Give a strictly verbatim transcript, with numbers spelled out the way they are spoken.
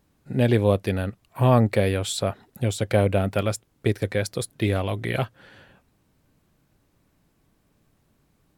nelivuotinen hanke, jossa, jossa käydään tällaista pitkäkestoista dialogia